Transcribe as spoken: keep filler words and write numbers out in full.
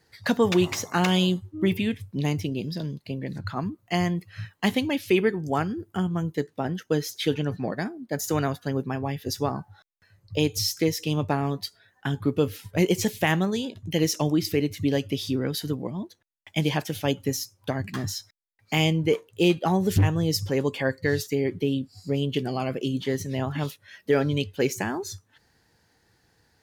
couple of weeks, I reviewed nineteen games on GameGrin dot com, and I think my favorite one among the bunch was Children of Morta. That's the one I was playing with my wife as well. It's this game about a group of... It's a family that is always fated to be like the heroes of the world, and they have to fight this darkness. And it all the family is playable characters. They they range in a lot of ages, and they all have their own unique play styles.